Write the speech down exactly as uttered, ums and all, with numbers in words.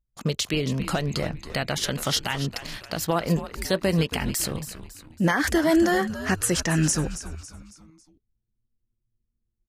mitspielen konnte, der das schon verstand. Das war in Krippe nicht ganz so. Nach der Wende hat sich dann so